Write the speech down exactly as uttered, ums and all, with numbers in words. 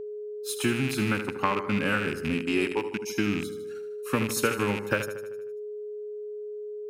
Students in metropolitan areas may be able to choose from several tests.